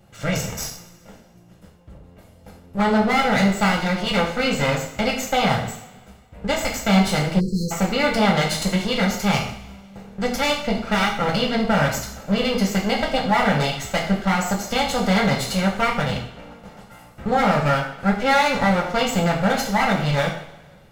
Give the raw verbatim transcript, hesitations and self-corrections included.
freezes. When the water inside your heater freezes, it expands. This expansion can cause severe damage to the heater's tank. The tank could crack or even burst, leading to significant water leaks that could cause substantial damage to your property. Moreover, repairing or replacing a burst water heater